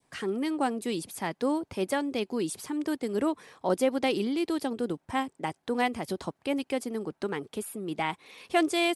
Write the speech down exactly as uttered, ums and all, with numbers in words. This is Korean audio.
강릉, 광주 이십사 도, 대전, 대구 이십삼 도 등으로 어제보다 일, 이 도 정도 높아 낮 동안 다소 덥게 느껴지는 곳도 많겠습니다. 현재